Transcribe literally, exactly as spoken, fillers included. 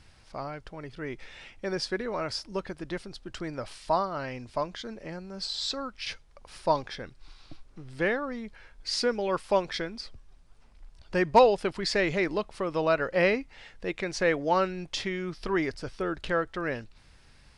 five twenty-three. In this video, I want to look at the difference between the find function and the search function. Very similar functions. They both, if we say, hey, look for the letter A, they can say one, two, three. It's the third character in.